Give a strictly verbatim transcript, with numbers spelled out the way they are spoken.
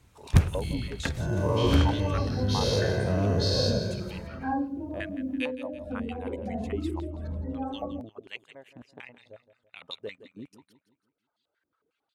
focus uh, maken. En, en, en dan ga je naar de clichés van dat het allemaal wat lekkerder gaat zijn. Nou, dat denk ik niet.